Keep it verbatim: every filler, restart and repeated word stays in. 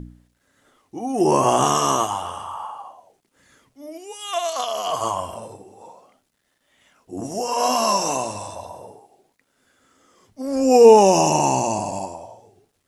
Wow! Wow! Wow! Whoa!